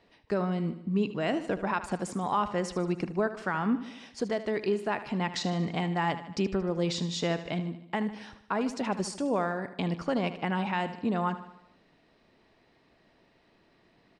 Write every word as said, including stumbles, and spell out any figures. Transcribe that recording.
go and meet with, or perhaps have a small office where we could work from, so that there is that connection and that deeper relationship. And, and I used to have a store and a clinic, and I had, you know, on